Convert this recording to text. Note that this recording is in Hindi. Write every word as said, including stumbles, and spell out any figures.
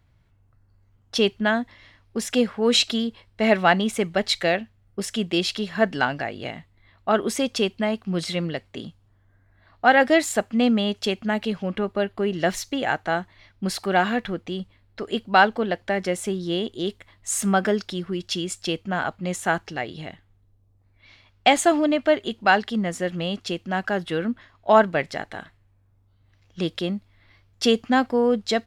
चेतना उसके होश की पहरवानी से बचकर उसकी देश की हद लांघ आई है और उसे चेतना एक मुजरिम लगती। और अगर सपने में चेतना के होंठों पर कोई लफ्ज़ भी आता, मुस्कुराहट होती, तो इकबाल को लगता जैसे ये एक स्मगल की हुई चीज़ चेतना अपने साथ लाई है। ऐसा होने पर इकबाल की नज़र में चेतना का जुर्म और बढ़ जाता। लेकिन चेतना को जब